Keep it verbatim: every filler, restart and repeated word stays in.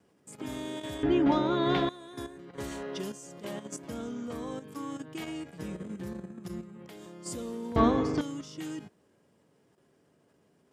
Anyone, just as the Lord forgave you, so also should